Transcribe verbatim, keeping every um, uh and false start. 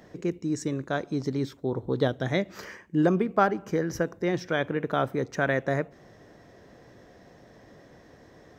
के तीस इनका ईजिली स्कोर हो जाता है। लंबी पारी खेल सकते हैं, स्ट्राइक रेट काफ़ी अच्छा रहता है।